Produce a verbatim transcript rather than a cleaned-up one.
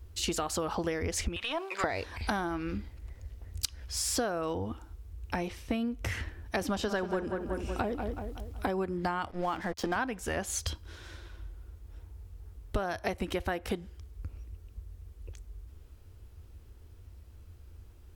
she's also a hilarious comedian. Right. Um, so I think as much as I wouldn't, I, I, I would not want her to not exist, but I think if I could